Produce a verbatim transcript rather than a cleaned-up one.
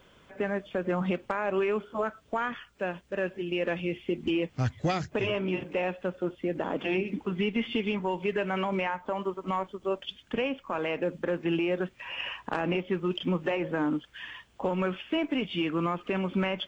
Apenas de fazer um reparo, eu sou a quarta brasileira a receber o prêmio desta sociedade. Eu, inclusive, estive envolvida na nomeação dos nossos outros três colegas brasileiros ah, nesses últimos dez anos. Como eu sempre digo, nós temos médicos